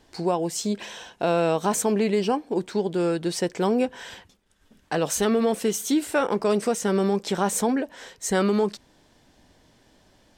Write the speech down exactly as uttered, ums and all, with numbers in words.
pouvoir aussi euh, rassembler les gens autour de, de cette langue. Alors c'est un moment festif, encore une fois c'est un moment qui rassemble, c'est un moment qui